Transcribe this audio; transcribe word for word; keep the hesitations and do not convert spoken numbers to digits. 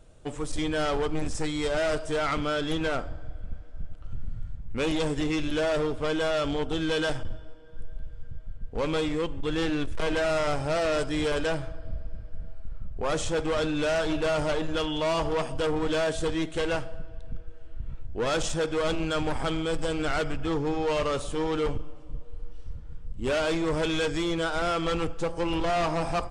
أنفسنا ومن سيئات أعمالنا، من يهده الله فلا مضل له ومن يضلل فلا هادي له، وأشهد أن لا إله إلا الله وحده لا شريك له، وأشهد أن محمدًا عبده ورسوله. يا أيها الذين آمنوا اتقوا الله حق